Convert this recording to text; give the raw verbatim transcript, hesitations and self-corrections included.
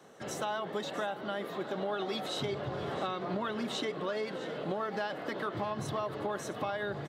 Style bushcraft knife with a more leaf-shaped, um, more leaf-shaped blade, more of that thicker palm swell, of course, the fire.